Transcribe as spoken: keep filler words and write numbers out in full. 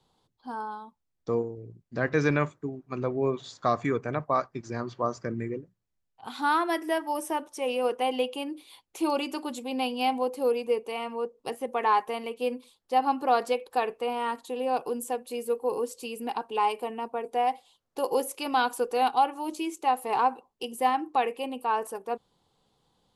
हाँ। तो that is enough to, मतलब वो काफी होता है ना पा, एग्जाम्स पास करने के लिए। हाँ मतलब वो सब चाहिए होता है, लेकिन थ्योरी तो कुछ भी नहीं है। वो थ्योरी देते हैं, वो ऐसे पढ़ाते हैं, लेकिन जब हम प्रोजेक्ट करते हैं एक्चुअली और उन सब चीजों को उस चीज में अप्लाई करना पड़ता है, तो उसके मार्क्स होते हैं, और वो चीज टफ है। आप एग्जाम पढ़ के निकाल सकते हो।